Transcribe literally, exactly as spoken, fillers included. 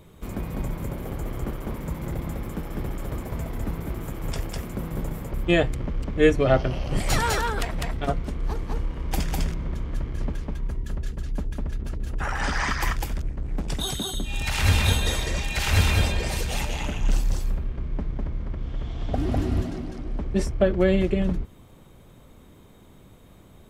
Yeah, it is what happened. Uh. This right way again.